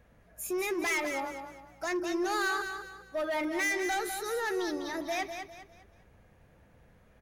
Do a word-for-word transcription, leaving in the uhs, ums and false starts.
Sin embargo, continuó gobernando su dominio de